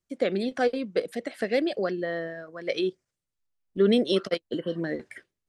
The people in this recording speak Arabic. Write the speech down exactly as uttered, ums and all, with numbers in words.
انت تعمليه طيب فاتح في غامق ولا ولا ايه؟ لونين ايه طيب اللي في دماغك؟